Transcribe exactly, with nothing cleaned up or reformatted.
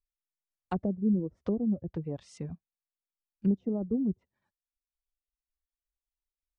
Отодвинула в сторону эту версию. Начала думать,